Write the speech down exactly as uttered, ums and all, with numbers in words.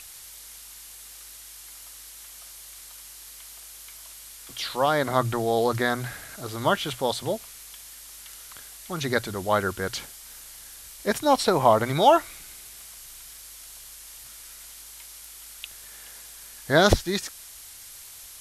Try and hug the wall again as much as possible. Once you get to the wider bit, it's not so hard anymore. Yes, these